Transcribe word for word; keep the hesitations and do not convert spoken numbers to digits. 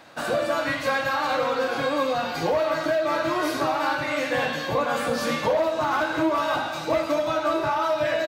Ona sluši koma tua,